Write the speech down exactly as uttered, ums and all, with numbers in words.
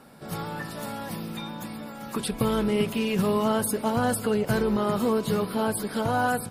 कुछ पाने की हो आस आस, कोई अरमा हो जो खास खास।